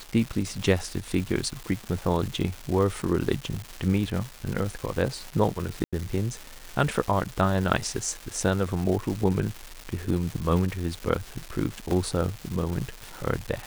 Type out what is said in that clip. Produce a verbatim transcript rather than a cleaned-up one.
deeply suggestive figures of Greek mythology were for religion Demeter, an earth goddess, not one of the Olympians, and for art Dionysus, the son of a mortal woman, to whom the moment of his birth had proved also the moment of her death.